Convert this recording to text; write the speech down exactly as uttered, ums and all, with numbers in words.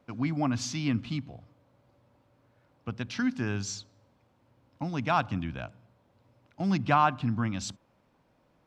that we want to see in people. But the truth is, only God can do that. Only God can bring us